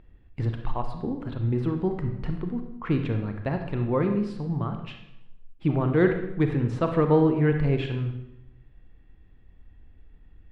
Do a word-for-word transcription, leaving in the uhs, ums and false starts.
Is it possible that a miserable, contemptible creature like that can worry me so much? He wondered with insufferable irritation.